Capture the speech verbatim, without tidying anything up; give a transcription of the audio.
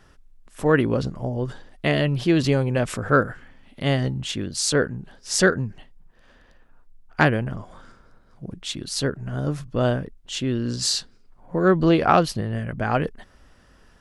forty wasn't old, and he was young enough for her, and she was certain, certain, I don't know what she was certain of, but she was horribly obstinate about it.